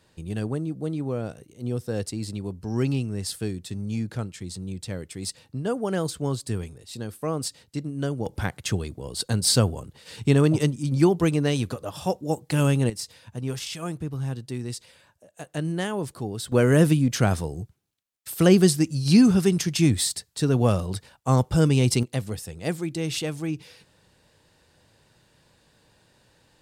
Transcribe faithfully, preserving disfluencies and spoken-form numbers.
You know, when you when you were in your thirties and you were bringing this food to new countries and new territories, no one else was doing this. You know, France didn't know what pak choi was, and so on. You know, and, and you're bringing there, you've got the hot wok going, and it's and you're showing people how to do this. And now, of course, wherever you travel, flavors that you have introduced to the world are permeating everything, every dish, every.